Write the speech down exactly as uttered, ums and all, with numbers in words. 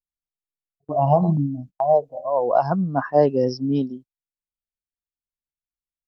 واهم حاجه اه واهم حاجه يا زميلي،